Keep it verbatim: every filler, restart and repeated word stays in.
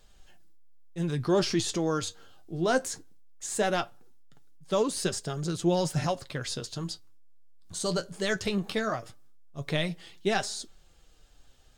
in the grocery stores. Let's set up those systems as well as the healthcare systems so that they're taken care of. Okay. Yes.